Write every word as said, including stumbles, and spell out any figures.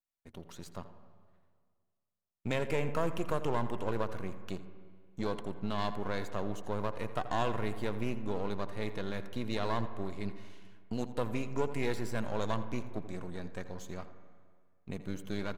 etuksista. Melkein kaikki katulamput olivat rikki. Jotkut naapureista uskoivat, että Alrik ja Viggo olivat heitelleet kiviä lamppuihin, mutta Viggo tiesi sen olevan pikkupirujen tekosia. Ne pystyivät